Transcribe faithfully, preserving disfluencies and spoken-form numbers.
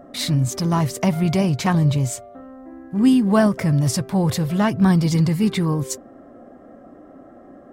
solutions to life's everyday challenges. We welcome the support of like-minded individuals